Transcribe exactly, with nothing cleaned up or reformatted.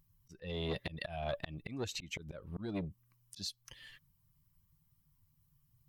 a an, uh, an English teacher that really just